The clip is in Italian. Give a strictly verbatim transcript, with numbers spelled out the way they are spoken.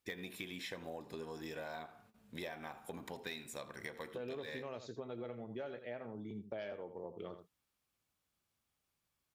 ti annichilisce molto, devo dire, eh? Vienna come potenza, perché poi cioè loro le... fino alla seconda guerra mondiale erano l'impero proprio.